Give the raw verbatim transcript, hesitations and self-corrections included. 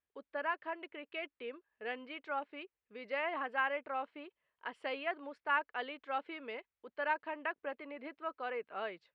Uttarakhand cricket team Ranji trophy, Vijay Hazare trophy आ Syed Mushtaq Ali trophy मे उत्तराखण्डक प्रतिनिधित्व करैत अछि।